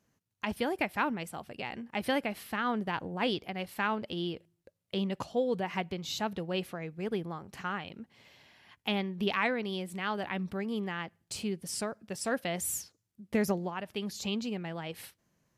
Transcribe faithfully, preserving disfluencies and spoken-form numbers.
I feel like I found myself again. I feel like I found that light, and I found a a Nicole that had been shoved away for a really long time. And the irony is now that I'm bringing that to the sur- the surface, there's a lot of things changing in my life